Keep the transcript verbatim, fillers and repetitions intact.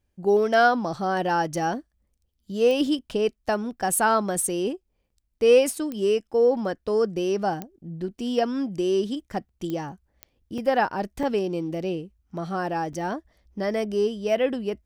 ಗೋಣಾ ಮಹಾರಾಜ ಯೇಹಿ ಖೇತ್ತಂ ಕಸಾಮಸೇ ತೇಸು ಏಕೋ ಮತೋ ದೇವ ದುತಿಯಂ ದೇಹಿ ಖತ್ತಿಯ ಇದರ ಅರ್ಥವೇನೆಂದರೆ, ಮಹಾರಾಜಾ, ನನಗೆ ಎರಡು ಎತ್ತು